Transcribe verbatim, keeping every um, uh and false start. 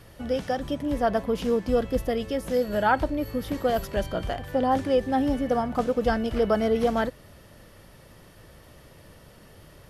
देखकर कितनी ज़्यादा खुशी होती है और किस तरीके से विराट अपनी खुशी को एक्सप्रेस करता है। फिलहाल के लिए इतना ही। ऐसी तमाम खबरों को जानने के लिए बने रहिए हमारे